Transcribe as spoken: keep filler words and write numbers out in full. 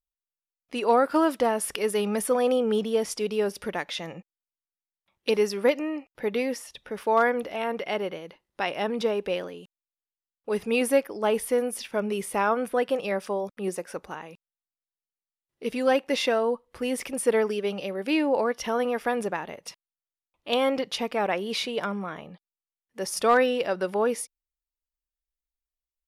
The Oracle of Dusk is a Miscellany Media Studios production. It is written, produced, performed, and edited by M J Bailey, with music licensed from the Sounds Like an Earful music supply. If you like the show, please consider leaving a review or telling your friends about it. And check out Aishi online, the story of the voice